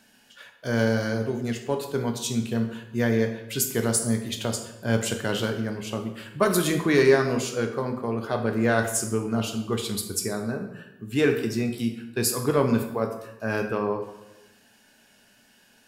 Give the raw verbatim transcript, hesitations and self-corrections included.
E, również pod tym odcinkiem. Ja je wszystkie raz na jakiś czas e, przekażę Januszowi. Bardzo dziękuję. Janusz Konkol, Haber Yachts, był naszym gościem specjalnym. Wielkie dzięki. To jest ogromny wkład e, do